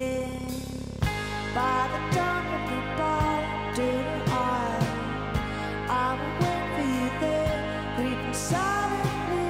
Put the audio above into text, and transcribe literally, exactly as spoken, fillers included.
By the dawn of the bar, dear I, I will wait for you there, creeping silently.